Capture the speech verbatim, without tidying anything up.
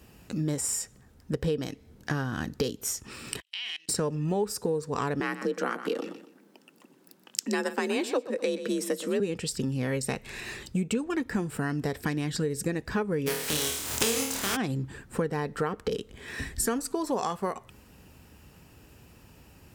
miss the payment uh, dates. So most schools will automatically drop you. Now, the financial aid piece that's really interesting here is that you do want to confirm that financial aid is going to cover your in time for that drop date. Some schools will offer